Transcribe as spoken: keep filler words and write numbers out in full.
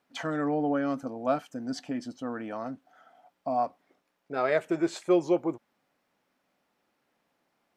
turn it all the way on to the left. In this case, it's already on. Uh, now, after this fills up with